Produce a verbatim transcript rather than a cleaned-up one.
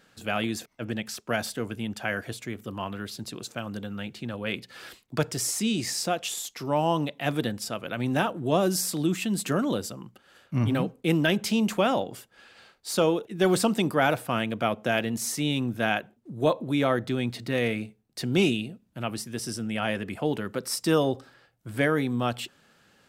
values have been expressed over the entire history of the Monitor since it was founded in nineteen oh eight. But to see such strong evidence of it, I mean, that was solutions journalism, mm-hmm. you know, in nineteen twelve. So there was something gratifying about that in seeing that what we are doing today, to me, and obviously this is in the eye of the beholder, but still very much